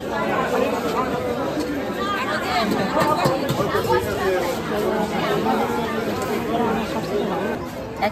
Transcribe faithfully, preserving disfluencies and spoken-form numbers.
এক